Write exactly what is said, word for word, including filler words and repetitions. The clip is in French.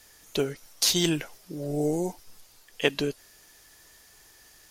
de Killua et de